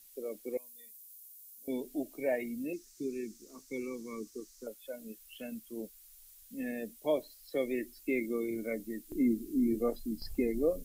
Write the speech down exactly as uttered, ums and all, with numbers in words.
obrony Ukrainy, który apelował o dostarczanie sprzętu postsowieckiego i, radziec- i, i rosyjskiego.